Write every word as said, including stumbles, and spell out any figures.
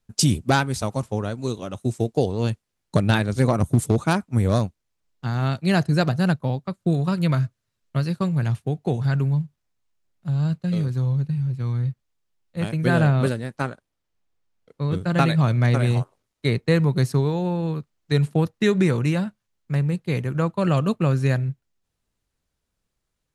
Chỉ ba mươi sáu con phố đấy mới gọi là khu phố cổ thôi. Còn lại nó sẽ gọi là khu phố khác, mày hiểu không? À, nghĩa là thực ra bản chất là có các khu khác nhưng mà nó sẽ không phải là phố cổ ha đúng không? À, tao hiểu Ừ. rồi, tao hiểu rồi. Ê, Đấy, tính bây ra giờ là bây giờ nhé, tao lại ừ, ừ, tao đang tao định lại hỏi mày tao lại về hỏi. kể tên một cái số tuyến phố tiêu biểu đi á. Mày mới kể được đâu có Lò Đúc, Lò Rèn.